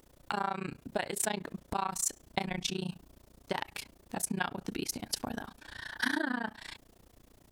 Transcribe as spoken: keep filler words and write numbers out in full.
Um, but it's like Boss Energy Deck. That's not what the B stands for, though.